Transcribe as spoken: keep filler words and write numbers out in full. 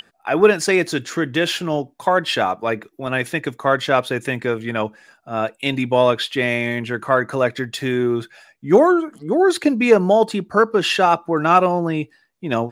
I wouldn't say it's a traditional card shop. Like when I think of card shops, I think of, you know, uh, Indie Ball Exchange or Card Collector two. Your, yours can be a multi-purpose shop where not only, you know,